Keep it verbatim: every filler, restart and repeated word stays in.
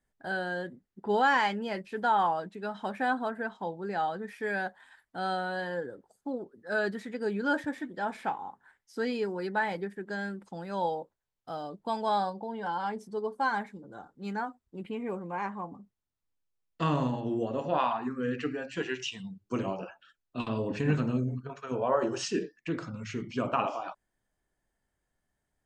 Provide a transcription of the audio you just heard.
呃，国外你也知道，这个好山好水好无聊，就是呃户呃就是这个娱乐设施比较少，所以我一般也就是跟朋友呃逛逛公园啊，一起做个饭啊什么的。你呢？你平时有什么爱好吗？嗯，我的话，因为这边确实挺无聊的。呃，我平时可能跟朋友玩玩游戏，这可能是比较大的爱好。